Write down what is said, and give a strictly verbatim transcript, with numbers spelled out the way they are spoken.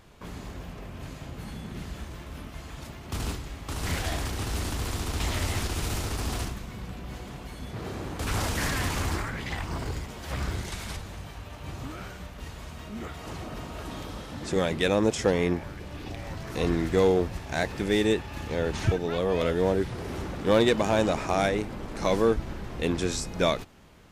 So when I get on the train and go activate it, or pull the lever, whatever you want to do, you want to get behind the high cover and just duck.